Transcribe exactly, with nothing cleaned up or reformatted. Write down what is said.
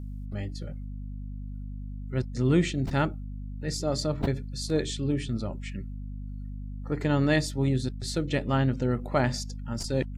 made to it. Resolution tab. This starts off with a search solutions option. Clicking on this will use the subject line of the request and search